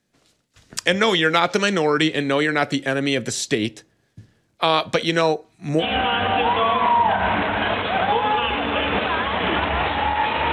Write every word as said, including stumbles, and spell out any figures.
And no, you're not the minority, and no, you're not the enemy of the state. Uh, but, you know, more...